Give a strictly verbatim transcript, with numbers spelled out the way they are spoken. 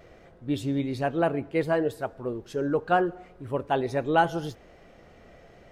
visibilizar la riqueza de nuestra producción local y fortalecer lazos